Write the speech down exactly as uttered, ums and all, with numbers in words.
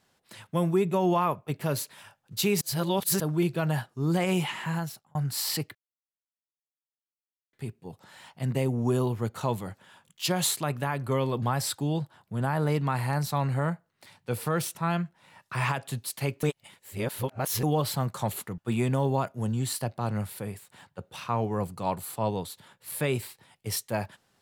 When we go out, because Jesus also said we're going to lay hands on sick people and they will recover. Just like that girl at my school, when I laid my hands on her, the first time I had to take the fearful. It was uncomfortable. But you know what? When you step out in faith, the power of God follows. Faith is the